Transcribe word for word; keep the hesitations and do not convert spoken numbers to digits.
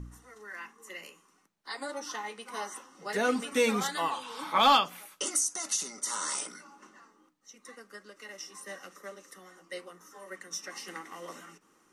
That's where we're at today. I'm a little shy because what Them if things are rough. Inspection time. She took a good look at it. She said acrylic toe on the big one, full reconstruction on all of them.